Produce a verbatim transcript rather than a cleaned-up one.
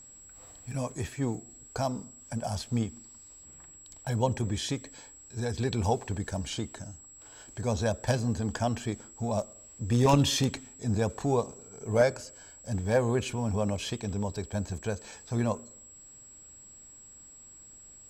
You know, if you come and ask me, I want to be Sikh, there's little hope to become Sikh, huh? Because there are peasants in country who are beyond Sikh in their poor rags, and very rich women who are not Sikh in the most expensive dress. So, you know,